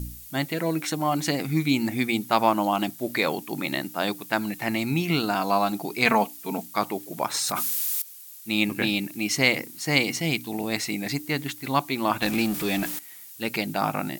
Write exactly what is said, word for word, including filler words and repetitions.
Mä en tiedä, oliko se vaan se hyvin, hyvin tavanomainen pukeutuminen tai joku tämmöinen, että hän ei millään lailla niin kuin erottunut katukuvassa. Niin, okay. niin, niin se, se, ei, se ei tullut esiin. Ja sitten tietysti Lapinlahden lintujen legendaarinen,